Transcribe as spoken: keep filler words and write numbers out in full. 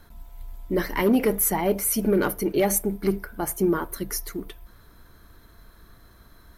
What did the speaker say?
Nach einiger Zeit sieht man auf den ersten Blick, was die Matrix tut.